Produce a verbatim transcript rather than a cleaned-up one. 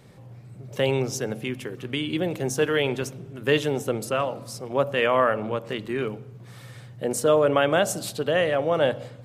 things in the future, to be even considering just visions themselves and what they are and what they do. And so in my message today, I want to